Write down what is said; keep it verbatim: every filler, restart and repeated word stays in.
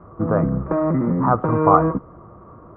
things. Have some fun.